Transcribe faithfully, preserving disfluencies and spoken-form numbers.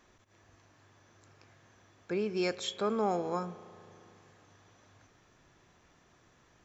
привет что нового